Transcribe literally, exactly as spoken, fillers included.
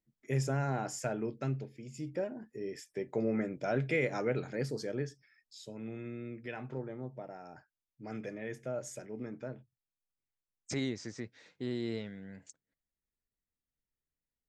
esa salud tanto física, este, como mental, que, a ver, las redes sociales son un gran problema para mantener esta salud mental. Sí, sí, sí. Y, mm,